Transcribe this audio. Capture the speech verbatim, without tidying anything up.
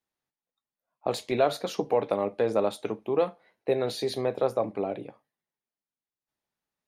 Els pilars que suporten el pes de l'estructura tenen sis metres d'amplària.